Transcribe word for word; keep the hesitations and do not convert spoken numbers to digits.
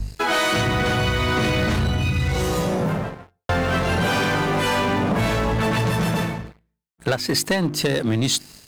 L'assistente ministro